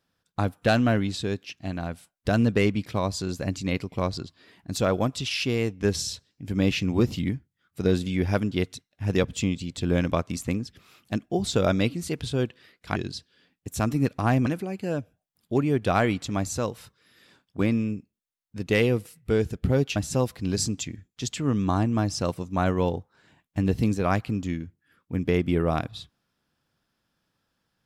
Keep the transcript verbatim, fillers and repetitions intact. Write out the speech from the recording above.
I've done my research and I've done the baby classes, the antenatal classes. And so I want to share this information with you, for those of you who haven't yet had the opportunity to learn about these things. And also, I'm making this episode kind of, it's something that I'm kind of like a audio diary to myself. When the day of birth approaches, myself can listen to, just to remind myself of my role and the things that I can do when baby arrives.